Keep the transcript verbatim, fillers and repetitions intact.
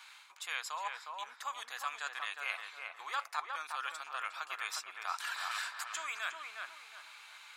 업체에서 인터뷰 대상자들에게 요약 답변서를 전달을 하기도 했습니다. 특조위는